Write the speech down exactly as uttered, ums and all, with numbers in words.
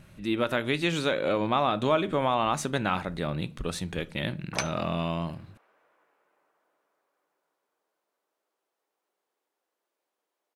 Iba tak viete, že mala, Dua Lipa mala na sebe náhrdelník, prosím pekne. Uh...